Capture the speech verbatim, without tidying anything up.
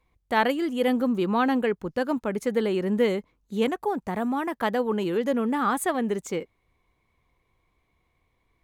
தரையில் இறங்கும் விமானங்கள் புத்தகம் படிச்சதுல இருந்து எனக்கும் தரமான கதை ஒன்னு எழுதணும்னு ஆசை வந்துருச்சு.